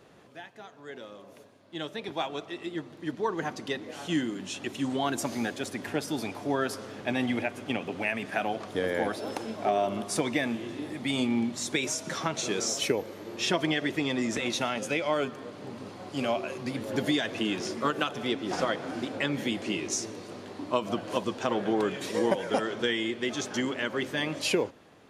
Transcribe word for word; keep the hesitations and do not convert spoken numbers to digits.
That got rid of, you know, think about what it, your your board would have to get huge if you wanted something that just did crystals and chorus, and then you would have to, you know, the whammy pedal, yeah, of yeah. course. Um, so again, being space conscious, sure, shoving everything into these H nines, they are, you know, the the V I Ps, or not the V I Ps, sorry, the M V Ps of the of the pedal board world. They're, they they just do everything. Sure.